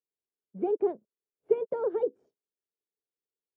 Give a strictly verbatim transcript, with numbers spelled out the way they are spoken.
全艦戦闘配置。